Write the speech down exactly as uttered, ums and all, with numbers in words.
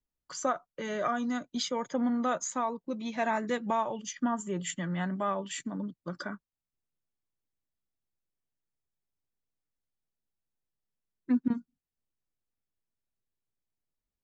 Kısa e, aynı iş ortamında sağlıklı bir herhalde bağ oluşmaz diye düşünüyorum. Yani bağ oluşmalı mutlaka. Hı hı.